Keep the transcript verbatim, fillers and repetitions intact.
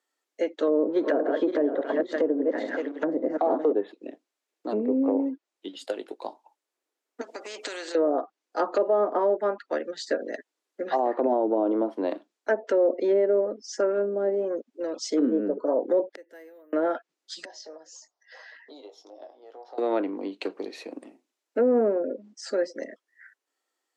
えっと、ギターで弾いたりとかしてるみたいな感じですか？あ、そうですね。何曲かを弾いたりとか。なんかビートルズは赤版、青版とかありましたよね。あ、赤版、青版ありますね。あと、イエローサブマリンの シーディー とかを持ってたような気がします。うん、いいですね。イエローサブマリンもいい曲ですよね。うん、そうですね。